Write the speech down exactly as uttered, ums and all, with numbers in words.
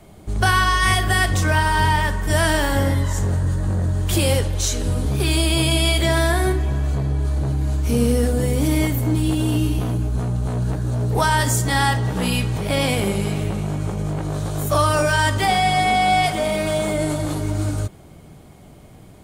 By the trackers, kept you hidden here with me. Was not prepared for a day.